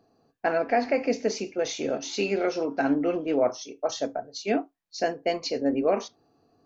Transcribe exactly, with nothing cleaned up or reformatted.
En el cas que aquesta situació sigui resultant d'un divorci o separació, sentència de divorci.